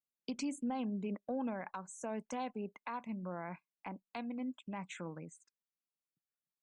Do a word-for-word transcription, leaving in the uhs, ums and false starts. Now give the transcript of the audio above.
It is named in honour of Sir David Attenborough, an eminent naturalist.